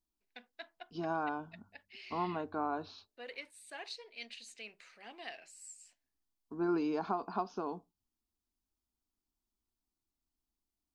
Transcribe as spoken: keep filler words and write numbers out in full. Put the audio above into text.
Yeah. Oh my gosh. But it's such an interesting premise. Really? How how so?